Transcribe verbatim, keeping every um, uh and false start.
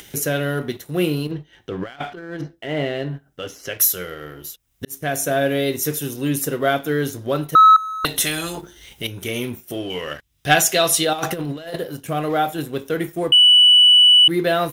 center between the Raptors and the Sixers. This past Saturday, the Sixers lose to the Raptors one ten to two in Game four. Pascal Siakam led the Toronto Raptors with thirty-four rebounds,